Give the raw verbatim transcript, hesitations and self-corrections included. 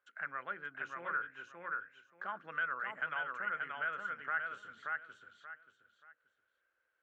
and related disorders, disorders complementary, complementary and alternative, and alternative medicine, medicine practices. practices.